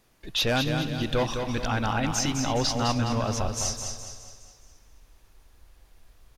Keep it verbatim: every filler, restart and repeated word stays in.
Czerny jedoch mit einer einzigen Ausnahme nur Ersatz.